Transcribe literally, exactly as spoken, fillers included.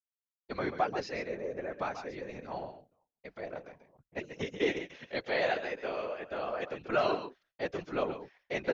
Yo me vi un par de series de- del espacio y yo dije, no, espérate, espérate, esto, esto, esto es un flow, esto es un flow. Entonces,